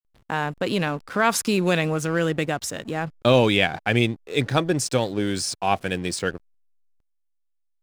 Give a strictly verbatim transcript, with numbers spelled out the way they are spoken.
Uh, but, you know, Karofsky winning was a really big upset, yeah? Oh, yeah. I mean, incumbents don't lose often in these circumstances.